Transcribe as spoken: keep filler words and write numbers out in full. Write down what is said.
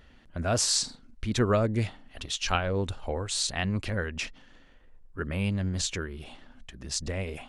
And thus Peter Rugg and his child, horse, and carriage remain a mystery to this day.